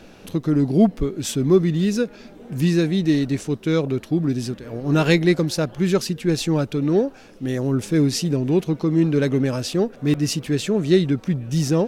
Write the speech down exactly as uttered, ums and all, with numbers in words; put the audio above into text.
Que le groupe se mobilise vis-à-vis des, des fauteurs de troubles, des auteurs. On a réglé comme ça plusieurs situations à Thonon, mais on le fait aussi dans d'autres communes de l'agglomération, mais des situations vieilles de plus de dix ans.